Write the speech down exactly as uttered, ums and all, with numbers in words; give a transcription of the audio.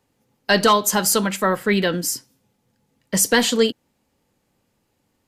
adults have so much more freedoms, especially